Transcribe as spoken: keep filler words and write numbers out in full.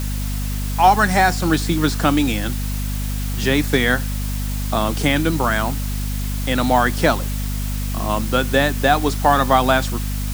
Auburn has some receivers coming in. Jay Fair, um, Camden Brown, and Amari Kelly. Um, but that, that was part of our last